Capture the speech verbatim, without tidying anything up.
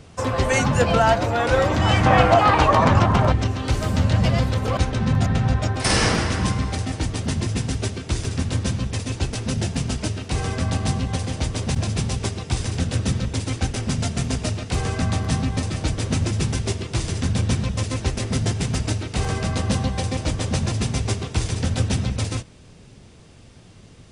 Paint the black widow.